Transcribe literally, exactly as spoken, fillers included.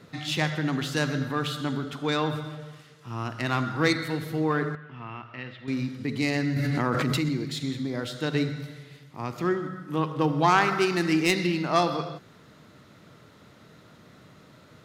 Chapter number seven, verse number twelve, uh, and I'm grateful for it uh, as we begin, or continue, excuse me, our study uh, through the, the winding and the ending of